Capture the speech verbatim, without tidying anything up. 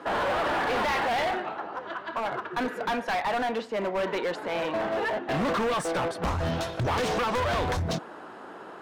Is that good? Or, I'm, I'm sorry, I don't understand a word that you're saying. And look who else stops by. Wise Bravo Elder.